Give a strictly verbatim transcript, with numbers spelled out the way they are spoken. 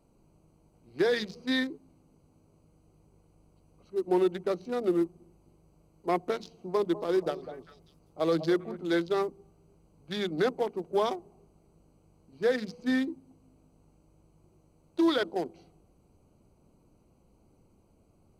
J'ai ici, parce que mon éducation m'empêche souvent de parler d'Allah. Alors j'écoute les gens dire n'importe quoi. J'ai ici tous les comptes